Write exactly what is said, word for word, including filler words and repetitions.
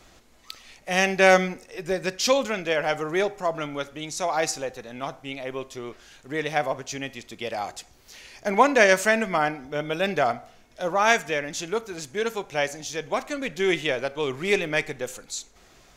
And um, the, the children there have a real problem with being so isolated and not being able to really have opportunities to get out. And one day a friend of mine, uh, Melinda, arrived there and she looked at this beautiful place and she said, what can we do here that will really make a difference?